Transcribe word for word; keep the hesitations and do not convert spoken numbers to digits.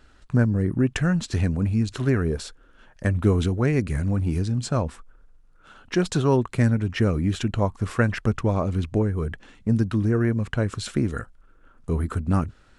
Memory returns to him when he is delirious, and goes away again when he is himself. Just as old Canada Joe used to talk the French patois of his boyhood in the delirium of typhus fever, though he could not